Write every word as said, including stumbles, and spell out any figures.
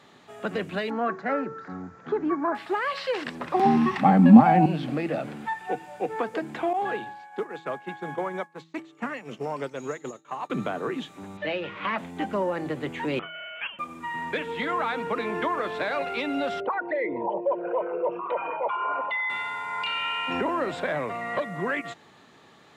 But they play more tapes. Give you more flashes. Oh. My mind's made up. Oh, oh, but the toys. Duracell keeps them going up to six times longer than regular carbon batteries. They have to go under the tree. This year, I'm putting Duracell in the stocking. Duracell, a great...